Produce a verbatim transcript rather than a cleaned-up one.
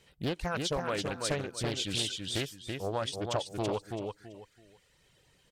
You can't tell me the team that finishes fifth, almost the top four,